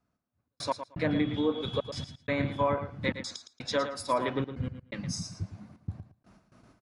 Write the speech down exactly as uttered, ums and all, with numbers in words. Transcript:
Salt can be poor because of rainfall, depths, nature, soluble in nutrients.